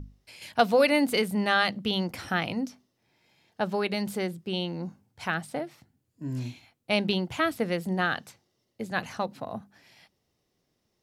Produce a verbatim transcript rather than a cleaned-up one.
Avoidance is not being kind. Avoidance is being passive. Mm. And being passive is not is not helpful.